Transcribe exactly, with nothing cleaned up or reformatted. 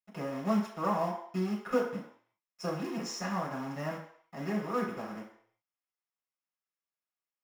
and once for all, he couldn't. So he has soured on them, and they're worried about it.